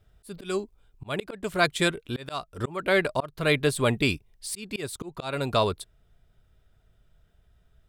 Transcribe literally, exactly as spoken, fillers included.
ఈ పరిస్థితులు మణికట్టు ఫ్రాక్చర్ లేదా రుమటాయిడ్ ఆర్థరైటిస్ వంటి సిటిఎస్కు కారణం కావచ్చు.